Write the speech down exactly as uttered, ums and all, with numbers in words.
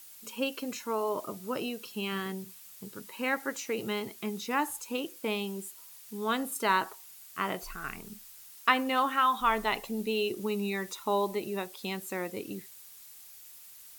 take control of what you can and prepare for treatment and just take things one step at a time. I know how hard that can be when you're told that you have cancer, that you